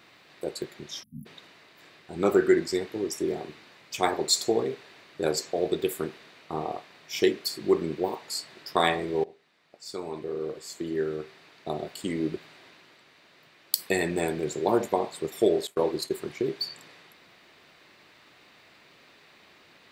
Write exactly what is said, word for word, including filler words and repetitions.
That's a constraint. Another good example is the um, child's toy. It has all the different uh, shapes, wooden blocks, a triangle, a cylinder, a sphere, uh, a cube. And then there's a large box with holes for all these different shapes.